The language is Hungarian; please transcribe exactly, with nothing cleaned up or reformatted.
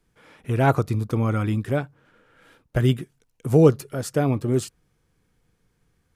Én rákattintottam arra a linkre, pedig volt, ezt elmondtam őszintén,